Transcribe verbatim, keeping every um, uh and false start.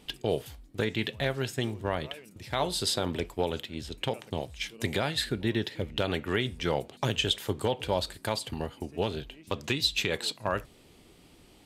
off. They did everything right. The house assembly quality is a top-notch. The guys who did it have done a great job. I just forgot to ask a customer who was it. But these checks are